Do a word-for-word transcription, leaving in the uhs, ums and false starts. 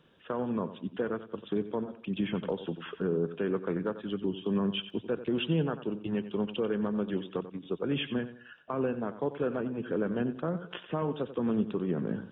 całą noc i teraz pracuje ponad pięćdziesiąt osób w tej lokalizacji, żeby usunąć usterkę. Już nie na turbinie, którą wczoraj, mam nadzieję, ustabilizowaliśmy, ale na kotle, na innych elementach. Cały czas to monitorujemy.